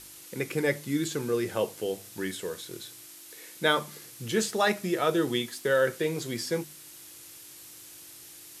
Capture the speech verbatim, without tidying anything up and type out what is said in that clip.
and to connect you to some really helpful resources. Now, just like the other weeks, there are things we simply